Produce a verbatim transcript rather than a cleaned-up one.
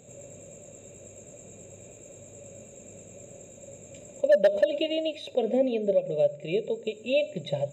હવે દખલગીરીની સ્પર્ધાની અંદર આપણે વાત કરીએ તો કે એક જાત